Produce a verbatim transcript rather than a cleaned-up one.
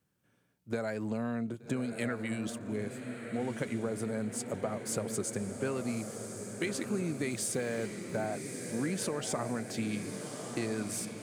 that I learned doing interviews with Molokai residents about self-sustainability. Basically, they said that resource sovereignty is